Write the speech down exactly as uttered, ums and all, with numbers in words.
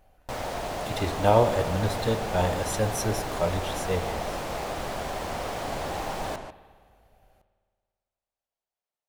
It is now administered by Ascensus College Savings.